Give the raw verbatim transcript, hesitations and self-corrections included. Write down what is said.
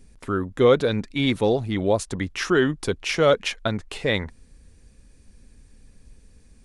Through good and evil he was to be true to church and king.